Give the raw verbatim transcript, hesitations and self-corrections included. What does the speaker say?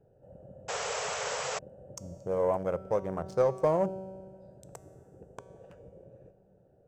So I'm going to plug in my cell phone.